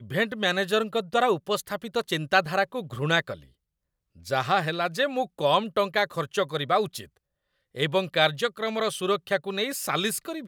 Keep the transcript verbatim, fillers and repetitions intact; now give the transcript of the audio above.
Event ମ୍ୟାନେଜରଙ୍କ ଦ୍ୱାରା ଉପସ୍ଥାପିତ ଚିନ୍ତାଧାରାକୁ ଘୃଣା କଲି, ଯାହା ହେଲା ଯେ ମୁଁ କମ୍ ଟଙ୍କା ଖର୍ଚ୍ଚ କରିବା ଉଚିତ ଏବଂ କାର୍ଯ୍ୟକ୍ରମର ସୁରକ୍ଷାକୁ ନେଇ ସାଲିସ କରିବି।